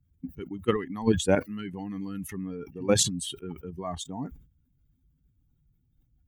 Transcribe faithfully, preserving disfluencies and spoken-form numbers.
but we've got to acknowledge that and move on and learn from the, the lessons of, of last night.